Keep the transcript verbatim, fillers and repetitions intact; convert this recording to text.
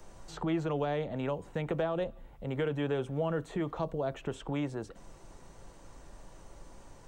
squeezing away and you don't think about it, and you got to do those one or two couple extra squeezes.